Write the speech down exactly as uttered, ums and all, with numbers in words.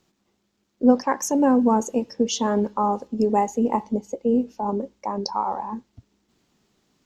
Lokaksema was a Kushan of Yuezhi ethnicity from Gandhara.